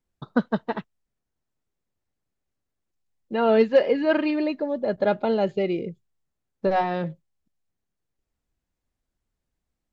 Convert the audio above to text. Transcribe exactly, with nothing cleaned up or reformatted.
No, es, es horrible cómo te atrapan las series. O sea,